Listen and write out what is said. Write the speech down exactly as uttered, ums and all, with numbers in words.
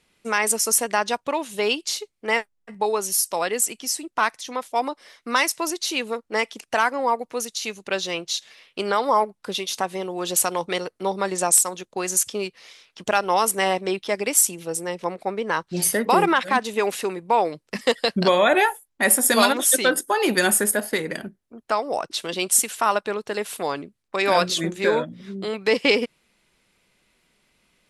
mais a sociedade aproveite, né, boas histórias e que isso impacte de uma forma mais positiva, né, que tragam algo positivo para a gente e não algo que a gente está vendo hoje, essa norma- normalização de coisas que, que para nós, né, é meio que agressivas, né? Vamos combinar. Com Bora certeza. marcar de ver um filme bom? Bora? Essa semana Vamos eu estou sim. disponível na sexta-feira. Então, ótimo. A gente se fala pelo telefone. Foi Tá bom, ótimo, viu? então. Um beijo.